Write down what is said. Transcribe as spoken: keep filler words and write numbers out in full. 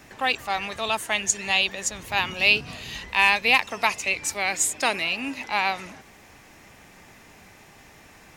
Great fun with all our friends and neighbours and family. Uh, the acrobatics were stunning. Um,